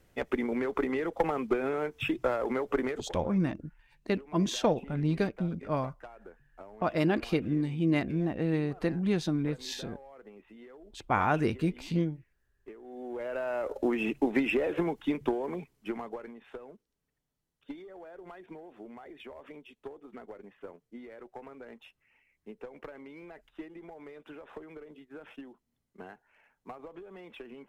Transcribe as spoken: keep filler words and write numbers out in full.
O meu primeiro comandante, uh, o meu primeiro forstår hinanden. Den omsorg, der ligger i at, at anerkende hinanden, øh, den bliver sådan lidt øh, sparet væk, ikke? Eu era o vigésimo quinto homem de uma guarnição, que eu era o mais novo, o mais jovem de todos na guarnição, e era o comandante. Então, para mim, naquele momento já foi um grande desafio, né? Mas, obviamente, a gente